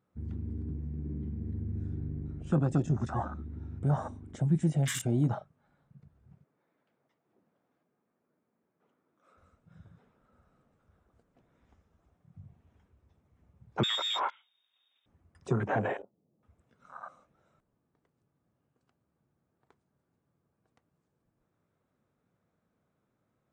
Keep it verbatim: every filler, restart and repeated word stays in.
要不要叫救护车？不要，程飞之前是学医的。就是太累了。